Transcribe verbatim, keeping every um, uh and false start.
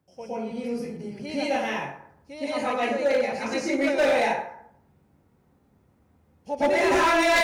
คนที่รู้สึกดีพี่ต่างหากที่ทำอะไรที่ตัวเองอยากทำในชีวิตเลยอ่ะผมไม่ได้ทำเลย